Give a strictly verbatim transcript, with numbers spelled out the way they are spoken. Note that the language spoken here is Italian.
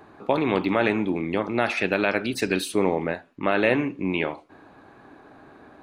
Il toponimo di Melendugno nasce dalla radice del suo nome, Melen-nio.